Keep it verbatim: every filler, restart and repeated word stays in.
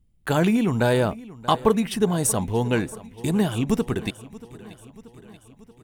കളിയിലുണ്ടായ അപ്രതീക്ഷിതമായ സംഭവങ്ങൾ എന്നെ അത്ഭുതപ്പെടുത്തി.